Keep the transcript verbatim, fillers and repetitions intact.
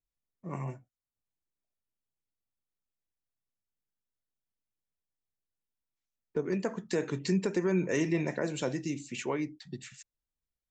اه. طب انت كنت كنت انت تقريبا قايل لي انك عايز مساعدتي في شويه